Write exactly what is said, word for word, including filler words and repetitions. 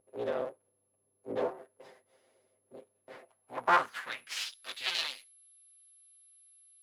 you know, no,